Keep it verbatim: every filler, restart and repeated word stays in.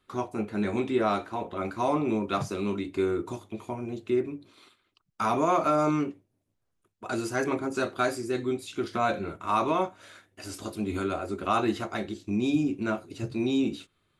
kocht, dann kann der Hund ja kau dran kauen, nur darfst du nur die gekochten Knochen nicht geben. Aber, ähm, also das heißt, man kann es ja preislich sehr günstig gestalten, aber es ist trotzdem die Hölle. Also gerade, ich habe eigentlich nie nach, ich hatte nie, ich